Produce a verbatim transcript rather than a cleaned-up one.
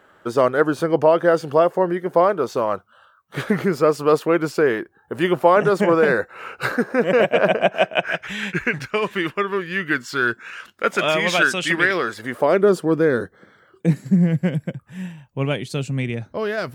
It's on every single podcasting platform you can find us on. Because that's the best way to say it. If you can find us, we're there. Toby, what about you, good sir? That's a uh, t-shirt. Derailers. Media? If you find us, we're there. What about your social media? Oh, yeah.